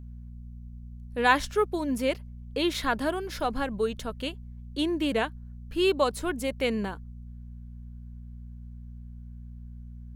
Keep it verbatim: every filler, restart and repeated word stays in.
রাষ্ট্রপুঞ্জের এই সাধারণ সভার বৈঠকে ইন্দিরা ফি বছর যেতেন না।